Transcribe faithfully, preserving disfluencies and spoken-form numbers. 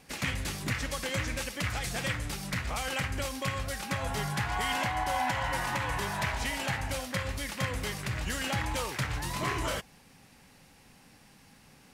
She put the engine in the big tight today. I like to move it, move it. He like to move it, move it. She like to move it, move it. You like to move it.